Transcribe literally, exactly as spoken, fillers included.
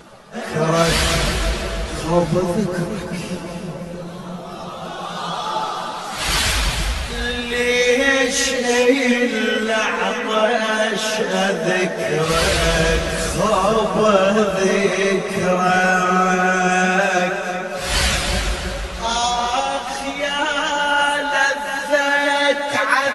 خرج خوف ذكرك ليش إلا عطش أذكرك خوف ذكرك آخ يا لذة